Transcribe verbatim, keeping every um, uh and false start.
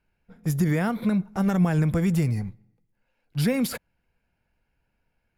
с девиантным анормальным поведением. Джеймс